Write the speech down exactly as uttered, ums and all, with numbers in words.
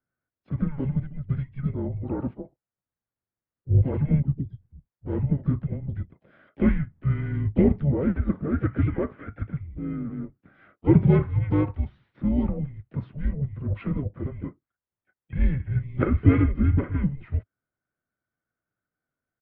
تصدق المعلومة دي بالنسبة لي جديدة، أنا أول مرة أعرفها، ومعلومة مهمة جدا، معلومة بجد مهمة جدا. طيب آه، برضه عايز عايز أتكلم معاك في حتة ال برضه عايز برضه الصور والتصوير والروشنة والكلام ده. ليه؟ لأن هل فعلا زي ما احنا بنشوف